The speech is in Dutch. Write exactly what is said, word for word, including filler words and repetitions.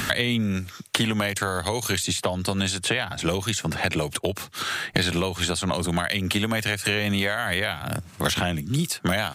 één kilometer hoger is die stand, dan is het ja, is logisch, want het loopt op. Is het logisch dat zo'n auto maar één kilometer heeft gereden in een jaar? Ja, waarschijnlijk niet. Maar ja,